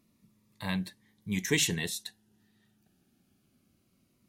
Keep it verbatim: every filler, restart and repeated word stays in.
and nutritionist